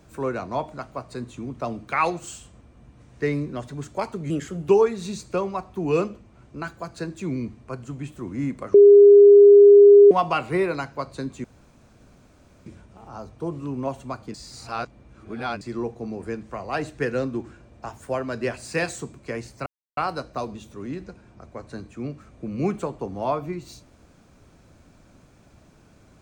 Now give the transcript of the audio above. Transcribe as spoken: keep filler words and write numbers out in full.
Florianópolis, na quatrocentos e um, está um caos. Tem, nós temos quatro guinchos, dois estão atuando na quatrocentos e um, para desobstruir, para uma barreira na quatrocentos e um. Ah, todo o nosso maquinário se locomovendo para lá, esperando a forma de acesso, porque a estrada está obstruída, a quatrocentos e um, com muitos automóveis.